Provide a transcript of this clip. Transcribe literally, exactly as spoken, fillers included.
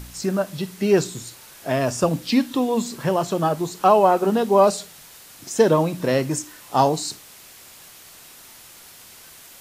oficina de textos. É, são títulos relacionados ao agronegócio que serão entregues aos